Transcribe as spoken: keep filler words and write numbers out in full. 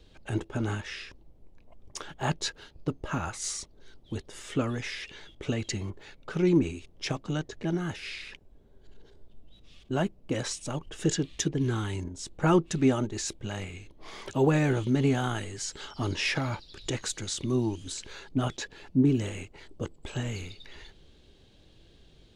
and panache. At the pass, with flourish plating creamy chocolate ganache. Like guests outfitted to the nines, proud to be on display, aware of many eyes on sharp, dexterous moves, not melee but play.